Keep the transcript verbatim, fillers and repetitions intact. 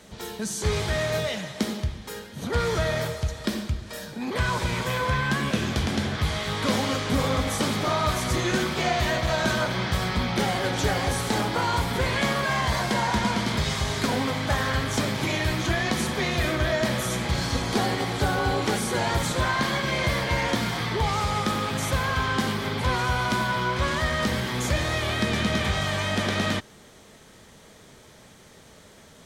See me through it. Now hear me right. Gonna put some thoughts together. Better dressed them up in leather. Gonna find some kindred spirits. Better throw the sets right in it. Want some volunteers?